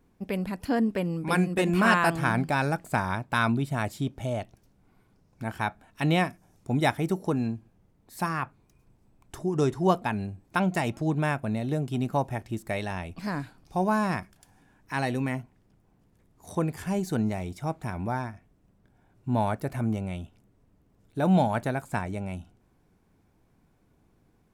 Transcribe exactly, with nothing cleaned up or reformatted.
เป็นแพทเทิร์นเป็นมันเป็นมาตรฐานการรักษาตามวิชาชีพแพทย์นะครับอันเนี้ยผมอยากให้ทุกคนทราบโดยทั่วกันตั้งใจพูดมากกว่านี้เรื่อง clinical practice guideline เพราะว่าอะไรรู้ไหมคนไข้ส่วนใหญ่ชอบถามว่าหมอจะทำยังไงแล้วหมอจะรักษายังไง